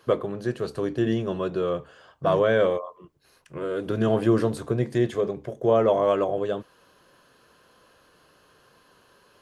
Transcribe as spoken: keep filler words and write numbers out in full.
Bah, comme on disait, tu vois, storytelling en mode, euh, bah Mm. ouais, euh, euh, donner envie aux gens de se connecter, tu vois, donc pourquoi leur, leur envoyer un